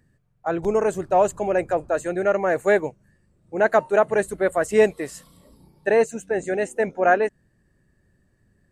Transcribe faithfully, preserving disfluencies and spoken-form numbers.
algunos resultados como la incautación de un arma de fuego, una captura por estupefacientes, tres suspensiones temporales